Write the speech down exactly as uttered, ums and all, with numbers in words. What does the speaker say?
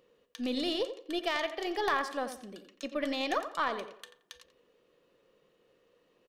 Milli నీ character ఇంకా లాస్ట్లో వస్తుంది. ఇప్పుడు నేను ఆలివ్.